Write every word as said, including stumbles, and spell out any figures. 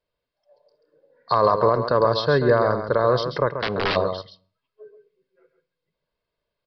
A la planta baixa hi ha entrades rectangulars.